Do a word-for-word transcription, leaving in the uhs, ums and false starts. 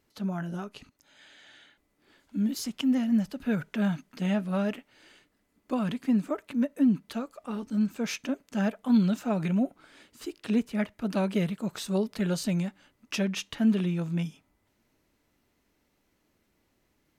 til morgen i dag. Musikken dere nettopp hørte, det var bare kvinnefolk, med unntak av den første, der Anne Fagermo fikk litt hjelp av Dag Erik Oksvold til å synge Judge Tenderly of Me.